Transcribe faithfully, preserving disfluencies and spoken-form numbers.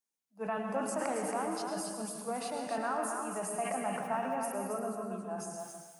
Durant tots aquells anys es construeixen canals i dessequen hectàrees de zones humides.